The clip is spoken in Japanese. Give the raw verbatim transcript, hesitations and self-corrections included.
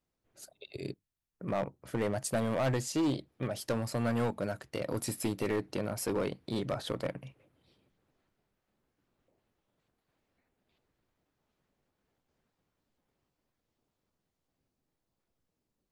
そういう、まあ、古い街並みもあるし、まあ人もそんなに多くなくて落ち着いてるっていうのはすごいいい場所だよね。